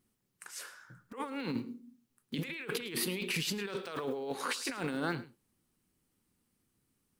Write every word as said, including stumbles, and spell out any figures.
여러분, 이들이 이렇게 예수님이 귀신 들렸다고 확신하는